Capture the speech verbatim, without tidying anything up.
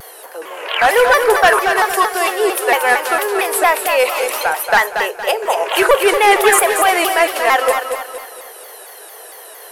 Anuman compartió una foto en Instagram con un mensaje bastante emo. Dijo que nadie se puede imaginarlo.